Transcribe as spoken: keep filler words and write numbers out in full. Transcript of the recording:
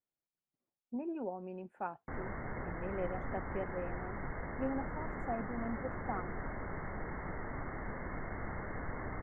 Negli uomini, infatti, e nelle realtà terrene, vi è una forza ed una importanza.